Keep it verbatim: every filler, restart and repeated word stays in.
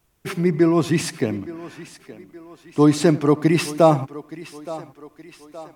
mi bylo ziskem. To jsem pro Krista